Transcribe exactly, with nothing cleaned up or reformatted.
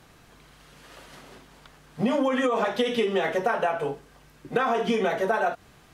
ni woli yo hakeke mi aketa dato na haji mi aketa dato